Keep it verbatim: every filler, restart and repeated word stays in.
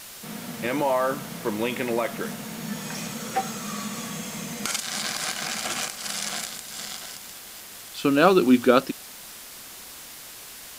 M R from Lincoln Electric. So now that we've got the